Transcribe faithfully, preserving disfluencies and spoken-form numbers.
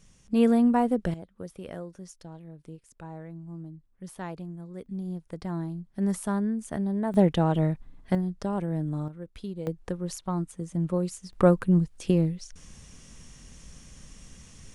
Kneeling by the bed was the eldest daughter of the expiring woman, reciting the litany of the dying, and the sons and another daughter and a daughter-in-law repeated the responses in voices broken with tears.